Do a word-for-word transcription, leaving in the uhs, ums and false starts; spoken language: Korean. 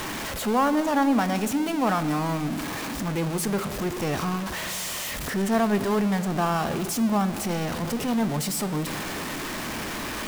좋아하는 사람이 만약에 생긴 거라면 어, 내 모습을 갖고 있을 때 아, 그 사람을 떠올리면서 나 이 친구한테 어떻게 하면 멋있어 보일